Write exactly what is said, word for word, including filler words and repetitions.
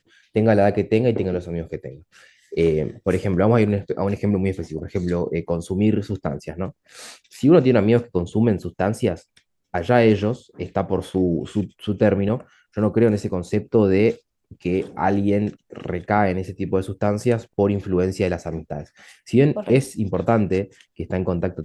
tenga la edad que tenga y tenga los amigos que tenga. Eh, por ejemplo, vamos a ir un a un ejemplo muy específico, por ejemplo, eh, consumir sustancias, ¿no? Si uno tiene amigos que consumen sustancias, allá ellos, está por su, su, su término, yo no creo en ese concepto de que alguien recae en ese tipo de sustancias por influencia de las amistades. Si bien Correcto. Es importante que está en contacto